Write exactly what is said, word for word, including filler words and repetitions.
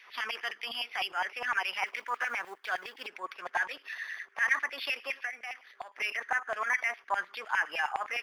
शामिल करते हैं। साहिवाल से हमारे हेल्थ रिपोर्टर महबूब चौधरी की रिपोर्ट के मुताबिक थाना फतेहशहर के फ्रंट डेस्क ऑपरेटर का कोरोना टेस्ट पॉजिटिव आ गया। ऑपरेटर